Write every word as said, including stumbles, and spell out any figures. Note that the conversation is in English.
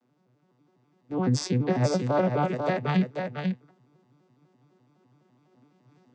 No one seemed to have a thought about it that night. That night.